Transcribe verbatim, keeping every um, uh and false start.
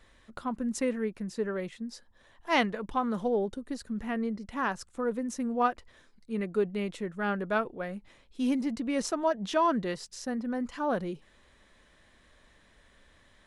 compensatory considerations, and, upon the whole, took his companion to task for evincing what, in a good-natured roundabout way, he hinted to be a somewhat jaundiced sentimentality.